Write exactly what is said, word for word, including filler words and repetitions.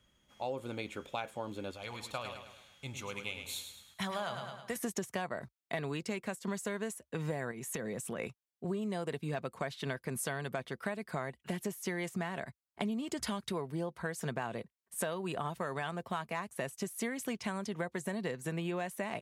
all over the major platforms, and as I always tell you, enjoy the games. Hello, this is Discover, and we take customer service very seriously. We know that if you have a question or concern about your credit card, that's a serious matter, and you need to talk to a real person about it. So we offer around-the-clock access to seriously talented representatives in the U S A.